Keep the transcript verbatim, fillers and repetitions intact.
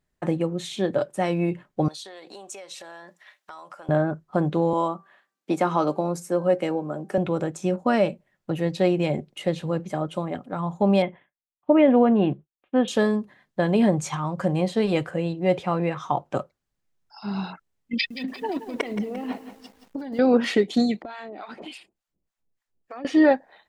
的优势的，在于我们是应届生，然后可能很多比较好的公司会给我们更多的机会，我觉得这一点确实会比较重要。然后后面后面如果你自身能力很强，肯定是也可以越跳越好的。啊，这我感觉，我感觉我水平一般呀。主要是